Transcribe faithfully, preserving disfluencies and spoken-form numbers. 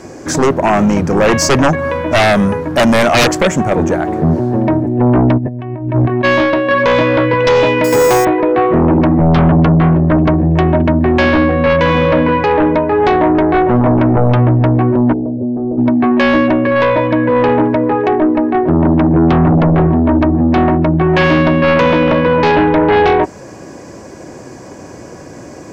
Loop on the delayed signal, um, and then our expression pedal jack.